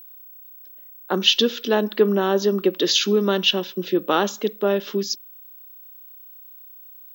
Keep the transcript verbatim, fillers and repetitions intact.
Am Stiftland-Gymnasium gibt es Schulmannschaften für Basketball, Fußball